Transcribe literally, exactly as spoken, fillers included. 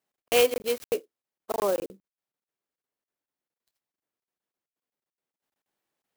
Ele disse: oi.